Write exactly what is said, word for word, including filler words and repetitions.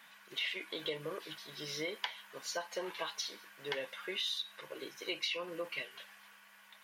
Il fut également utilisé dans certaines parties de la Prusse pour les élections locales.